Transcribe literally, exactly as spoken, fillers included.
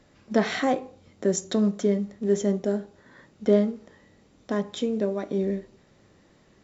the height the 中间 the center then touching the white area